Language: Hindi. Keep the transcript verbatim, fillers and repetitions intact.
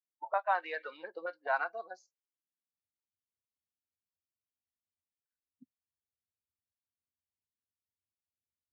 मौका कहाँ दिया तुमने, तुम्हें तो जाना था बस।